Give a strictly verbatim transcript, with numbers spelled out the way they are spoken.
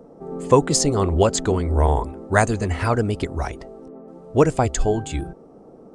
focusing on what's going wrong rather than how to make it right. What if I told you